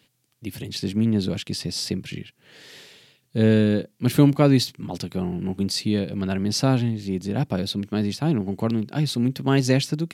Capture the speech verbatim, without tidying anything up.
diferentes das minhas, eu acho que isso é sempre giro. Uh, mas foi um bocado isso, malta que eu não, não conhecia, a mandar mensagens e a dizer, ah pá, eu sou muito mais isto, ah, eu não concordo muito, ah, eu sou muito mais esta do que